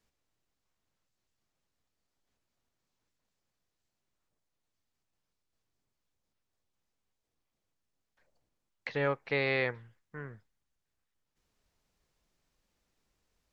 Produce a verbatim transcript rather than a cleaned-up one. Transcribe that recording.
Creo que... mm,